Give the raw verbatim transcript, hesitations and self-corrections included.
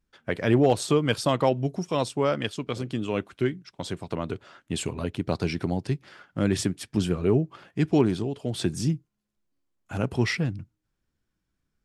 Fait allez voir ça. Merci encore beaucoup, François. Merci aux personnes qui nous ont écoutés. Je conseille fortement de, bien sûr, liker, partager, commenter, hein, laisser un petit pouce vers le haut. Et pour les autres, on se dit à la prochaine.